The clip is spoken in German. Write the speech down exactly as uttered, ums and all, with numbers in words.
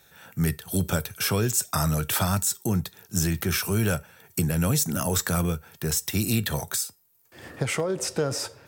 Mit Rupert Scholz, Arnold Vahz und Silke Schröder in der neuesten Ausgabe des T E-Talks. Herr Scholz, das